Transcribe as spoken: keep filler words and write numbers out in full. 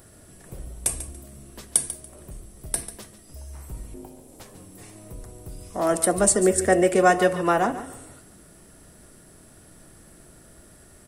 और चम्मच से मिक्स करने के बाद जब हमारा